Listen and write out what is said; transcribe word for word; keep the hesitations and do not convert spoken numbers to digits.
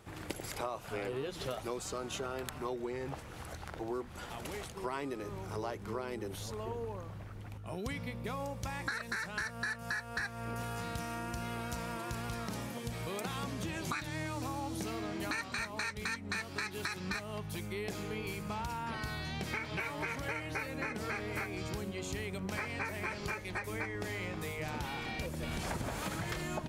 It's tough, man. It is tough. No sunshine, no wind, but we're grinding it. I like grinding. Slower. Oh, we could go back in time, but I'm just down home southern y'all. Need nothing, just enough to get me by. No crazy in her age when you shake a man's hand looking square in the eye. A real